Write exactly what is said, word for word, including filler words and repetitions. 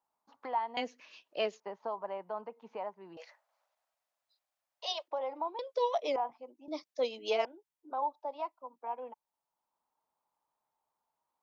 planes este, sobre dónde quisieras vivir? Y por el momento en Argentina estoy bien. Me gustaría comprar una